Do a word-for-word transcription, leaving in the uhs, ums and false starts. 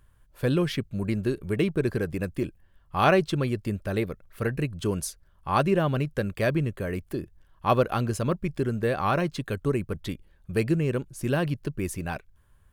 Fellowship முடிந்து விடைபெறுகிற தினத்தில், ஆராய்ச்சி மையத்தின் தலைவர் ஃபிரடெரிக் ஜோன்ஸ் ஆதிராமனைத் தன் கேபினுக்கு அழைத்து, அவர் அங்கு சமர்ப்பித்திருந்த ஆராய்ச்சிக் கட்டுரை பற்றி வெகுநேரம் சிலாகித்துப் பேசினார்.